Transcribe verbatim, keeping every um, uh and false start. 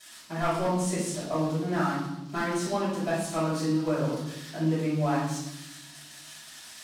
I have one sister older than I, married to one of the best fellows in the world, and living west.